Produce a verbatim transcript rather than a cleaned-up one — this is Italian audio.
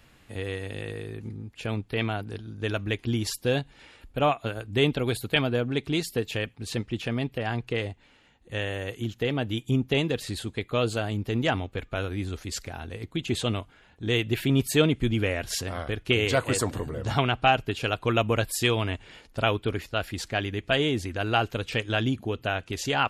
eh, c'è un tema del, della blacklist, però eh, dentro questo tema della blacklist c'è semplicemente anche eh, il tema di intendersi su che cosa intendiamo per paradiso fiscale, e qui ci sono le definizioni più diverse, ah, perché già questo è un problema. Da una parte c'è la collaborazione tra autorità fiscali dei paesi, dall'altra c'è l'aliquota che si ha,